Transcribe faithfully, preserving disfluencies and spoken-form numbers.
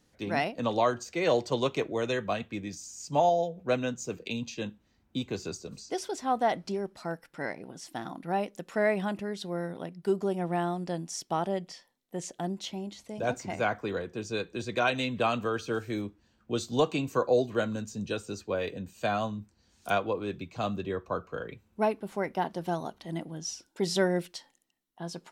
right. in a large scale to look at where there might be these small remnants of ancient ecosystems. This was how that Deer Park prairie was found, right? The prairie hunters were like Googling around and spotted this unchanged thing? That's okay. exactly right. There's a there's a guy named Don Verser who was looking for old remnants in just this way and found uh, what would become the Deer Park prairie. Right before it got developed, and it was preserved as a